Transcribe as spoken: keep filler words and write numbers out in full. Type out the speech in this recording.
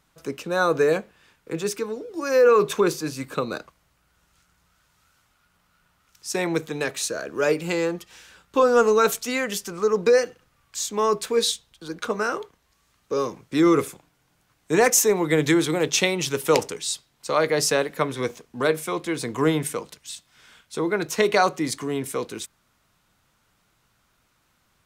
the canal there, and just give a little twist as you come out. Same with the next side. Right hand, pulling on the left ear just a little bit, small twist as it come out. Boom, beautiful. The next thing we're going to do is we're going to change the filters. So like I said, it comes with red filters and green filters. So we're going to take out these green filters.